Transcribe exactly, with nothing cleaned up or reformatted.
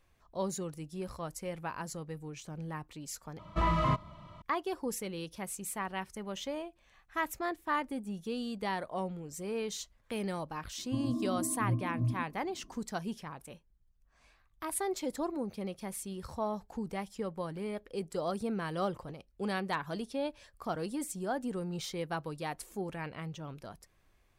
آزردگی خاطر و عذاب وجدان لبریز کنه. اگه حوصله کسی سر رفته باشه، حتما فرد دیگه‌ای در آموزش، قناع‌بخشی یا سرگرم کردنش کوتاهی کرده. اصلا چطور ممکنه کسی خواه کودک یا بالغ ادعای ملال کنه؟ اونم در حالی که کارای زیادی رو میشه و باید فوراً انجام داد.